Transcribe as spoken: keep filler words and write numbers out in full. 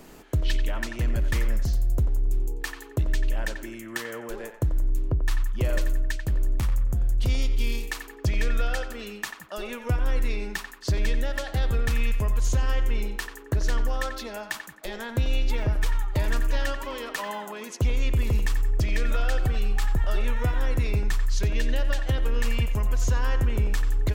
She got me in my feelings, and you gotta be real with it. Yo, Kiki, do you love me? Are you riding? So you never ever leave from beside me. Cause I want ya, and I need ya, and I'm down for you always. K B, do you love me? Are you riding? So you never ever leave from beside me.